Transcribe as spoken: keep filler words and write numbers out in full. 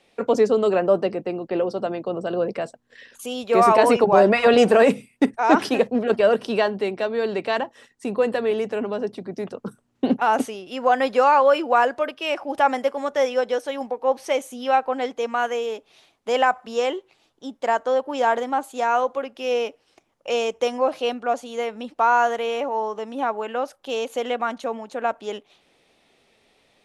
cuerpo sí es uno grandote que tengo, que lo uso también cuando salgo de casa. Sí, yo que es hago casi como de igual. medio litro, ¿eh? Ah. Un bloqueador gigante. En cambio, el de cara, cincuenta mililitros nomás es chiquitito. Ah, sí. Y bueno, yo hago igual porque justamente como te digo, yo soy un poco obsesiva con el tema de, de la piel y trato de cuidar demasiado porque eh, tengo ejemplos así de mis padres o de mis abuelos que se le manchó mucho la piel.